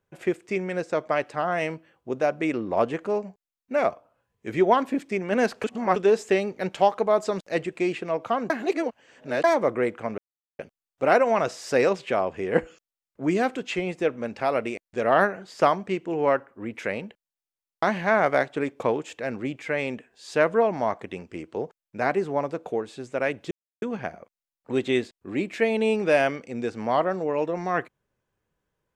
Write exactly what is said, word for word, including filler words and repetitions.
fifteen minutes of my time, would that be logical? No. If you want fifteen minutes, come on to this thing and talk about some educational content. And I have a great conversation. But I don't want a sales job here. We have to change their mentality. There are some people who are retrained. I have actually coached and retrained several marketing people. That is one of the courses that I do have, which is retraining them in this modern world of marketing.